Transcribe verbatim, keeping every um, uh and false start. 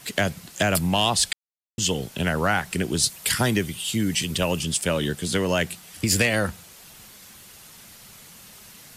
at, at a mosque in Iraq, and it was kind of a huge intelligence failure because they were like, he's there.